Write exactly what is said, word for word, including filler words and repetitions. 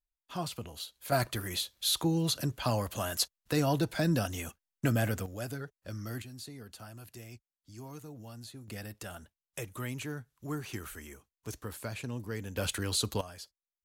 Hospitals, factories, schools, and power plants, they all depend on you. No matter the weather, emergency, or time of day, you're the ones who get it done. At Grainger, we're here for you with professional-grade industrial supplies.